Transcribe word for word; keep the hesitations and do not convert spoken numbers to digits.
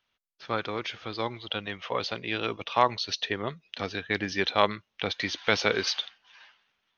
Zwei deutsche Versorgungsunternehmen veräußern ihre Übertragungssysteme, da sie realisiert haben, dass dies besser ist.